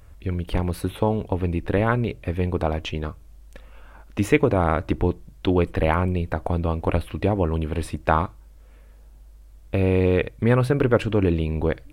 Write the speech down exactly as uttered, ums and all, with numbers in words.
Io mi chiamo Sisong, ho ventitré anni e vengo dalla Cina. Ti seguo da tipo due tre anni, da quando ancora studiavo all'università, e mi hanno sempre piaciuto le lingue.